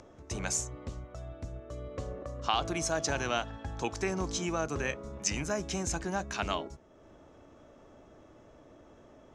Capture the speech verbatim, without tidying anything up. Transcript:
ています。ハートリサーチャーでは特定のキーワードで人材検索が可能。